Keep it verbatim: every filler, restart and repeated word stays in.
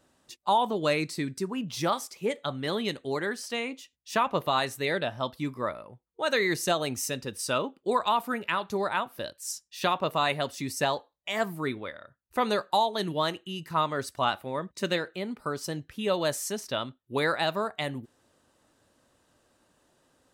all the way to did we just hit a million orders stage? Shopify's there to help you grow. Whether you're selling scented soap or offering outdoor outfits, Shopify helps you sell everywhere. From their all-in-one e-commerce platform to their in-person P O S system, wherever and